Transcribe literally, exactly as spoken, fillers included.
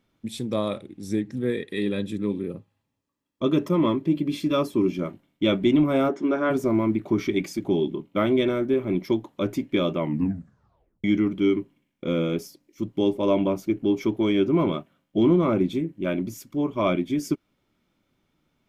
için daha zevkli ve eğlenceli oluyor. Aga tamam. Peki bir şey daha soracağım. Ya benim hayatımda her zaman bir koşu eksik oldu. Ben genelde hani çok atik bir adamdım. Yürürdüm. e, s- Futbol falan, basketbol çok oynadım ama onun harici, yani bir spor harici